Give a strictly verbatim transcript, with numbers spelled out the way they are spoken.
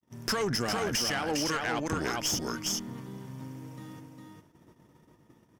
ProDrive, Pro shallow water outboards.